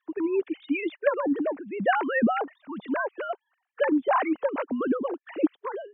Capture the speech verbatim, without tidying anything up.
अपनी शीर्ष प्रबंधनक विदा होयबाक सूचना सँ कर्मचारी सभक मनोबल खसि पड़ल।